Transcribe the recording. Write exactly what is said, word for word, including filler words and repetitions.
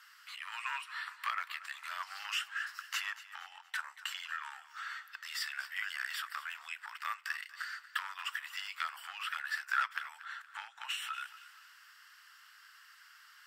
y unos para que tengamos tiempo tranquilo. Dice la Biblia, eso también es muy importante. Todos critican, juzgan, etcétera, pero pocos